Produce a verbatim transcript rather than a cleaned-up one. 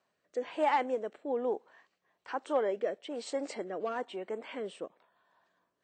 这个黑暗面的暴露，他做了一个最深层的挖掘跟探索。